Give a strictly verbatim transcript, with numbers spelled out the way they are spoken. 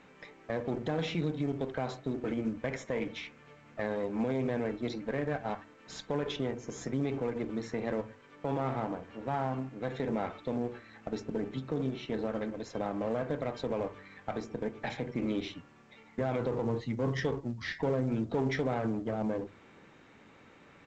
u dalšího dílu podcastu Lean Backstage. Moje jméno je Jiří Vreda a společně se svými kolegy v misi Hero pomáháme vám ve firmách k tomu, abyste byli výkonnější a zároveň, aby se vám lépe pracovalo, abyste byli efektivnější. Děláme to pomocí workshopů, školení, koučování, děláme